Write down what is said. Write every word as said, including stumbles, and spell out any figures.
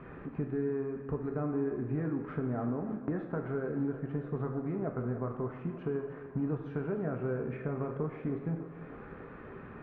Kiedy podlegamy wielu przemianom, jest także niebezpieczeństwo zagubienia pewnych wartości, czy niedostrzeżenia, że świat wartości jest tym,